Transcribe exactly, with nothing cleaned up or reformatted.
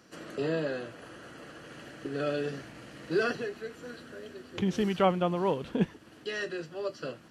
Yeah. Lol. Lol, it looks so strange. Can you see me driving down the road? Yeah, there's water.